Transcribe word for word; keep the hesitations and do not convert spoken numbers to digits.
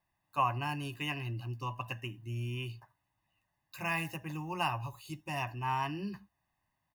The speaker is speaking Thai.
ก่อนหน้านี้ก็ยังเห็นทำตัวปกติดีใครจะไปรู้ล่ะเพราะคิดแบบนั้น